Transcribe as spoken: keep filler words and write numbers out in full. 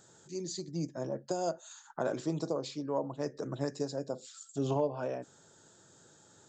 دي ال سي جديد انا لعبتها على ألفين وتلاتة وعشرين اللي هو ما كانت ما كانت هي ساعتها في ظهورها يعني.